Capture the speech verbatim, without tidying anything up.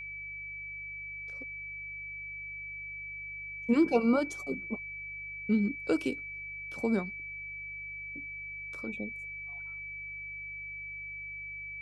Trop sinon comme autre mmh mh. OK. Trop bien. Trop chouette.